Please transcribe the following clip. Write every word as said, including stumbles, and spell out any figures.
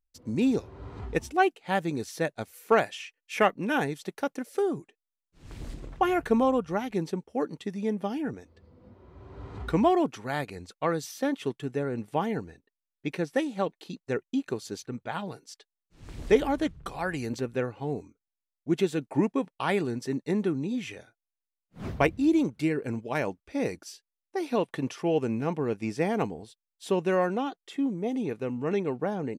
meal. It's like having a set of fresh, sharp knives to cut their food. Why are Komodo dragons important to the environment? Komodo dragons are essential to their environment because they help keep their ecosystem balanced. They are the guardians of their home, which is a group of islands in Indonesia. By eating deer and wild pigs, they help control the number of these animals so there are not too many of them running around and